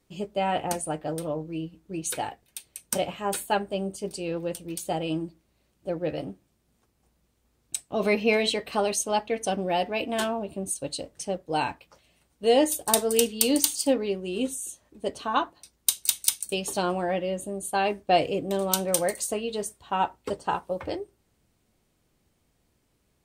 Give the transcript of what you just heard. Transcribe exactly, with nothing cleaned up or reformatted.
hit that as like a little re reset. But it has something to do with resetting the ribbon. Over here is your color selector. It's on red right now. We can switch it to black. This, I believe, used to release the top based on where it is inside, but it no longer works. So you just pop the top open.